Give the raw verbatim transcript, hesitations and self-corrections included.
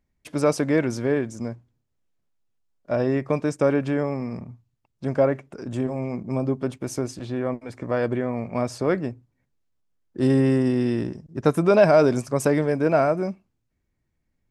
Tipo os açougueiros verdes, né? Aí conta a história de um de um cara que t- de um- uma dupla de pessoas de homens que vai abrir um, um açougue e, e tá tudo dando errado, eles não conseguem vender nada.